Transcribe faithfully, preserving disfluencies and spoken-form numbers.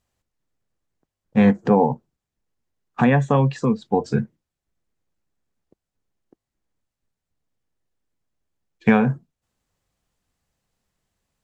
えーっと、速さを競うスポーツ。違う。